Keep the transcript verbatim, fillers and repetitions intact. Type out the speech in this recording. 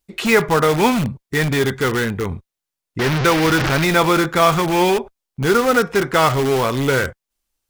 ஐக்கியப்படவும் என்று இருக்க வேண்டும். எந்த ஒரு தனிநபருக்காகவோ நிறுவனத்திற்காகவோ அல்ல.